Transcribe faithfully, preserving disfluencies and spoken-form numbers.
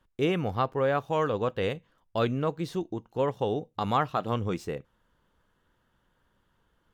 এই মহাপ্ৰয়াসৰ লগতে অন্য কিছু উৎকৰ্ষও আমাৰ সাধন হৈছে